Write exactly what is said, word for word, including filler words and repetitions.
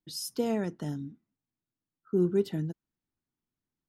Stare at them. Who returned the